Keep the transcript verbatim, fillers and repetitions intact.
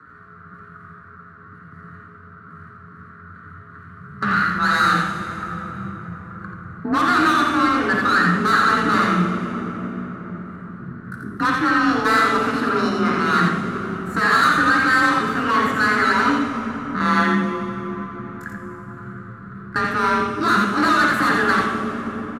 But, uh, yeah, I don't like to sound like